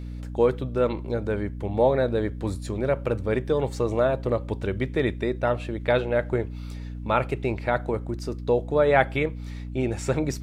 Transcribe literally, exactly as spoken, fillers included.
който да, да ви помогне, да ви позиционира предварително в съзнанието на потребителите, и там ще ви кажа някои маркетинг хакове, които са толкова яки и не съм ги